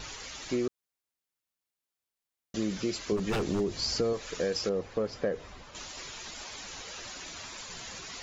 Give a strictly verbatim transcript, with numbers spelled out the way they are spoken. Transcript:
He believed this project would serve as a first step.